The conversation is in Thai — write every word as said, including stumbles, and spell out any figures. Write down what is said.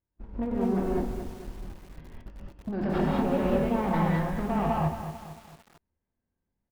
ไม่รู้หนูจะทำอะไรไม่ได้นะก็